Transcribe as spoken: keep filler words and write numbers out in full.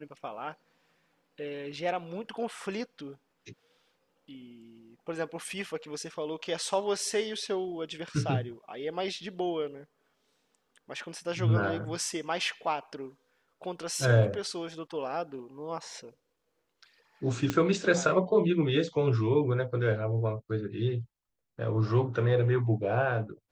para falar, é, gera muito conflito. E, por exemplo, o FIFA, que você falou que é só você e o seu adversário. Aí é mais de boa, né? Mas quando você tá jogando aí você mais quatro contra cinco é. pessoas do outro lado, nossa. O FIFA eu me estressava comigo mesmo, com o jogo, né? Quando eu errava alguma coisa ali. É, o jogo também era meio bugado.